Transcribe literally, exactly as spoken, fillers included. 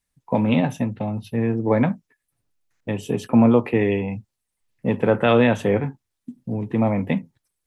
comidas. Entonces, bueno, es, es como lo que he tratado de hacer últimamente.